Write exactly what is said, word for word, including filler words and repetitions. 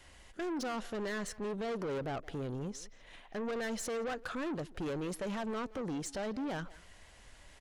Friends often ask me vaguely about peonies, and when I say what kind of peonies, they have not the least idea.